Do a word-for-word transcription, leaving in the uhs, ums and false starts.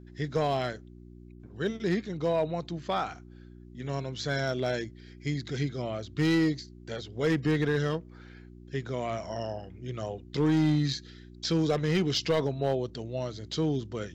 he guard really he can guard one through five. You know what I'm saying? Like he's he guards bigs that's way bigger than him. He guard um you know threes, twos. I mean he would struggle more with the ones and twos, but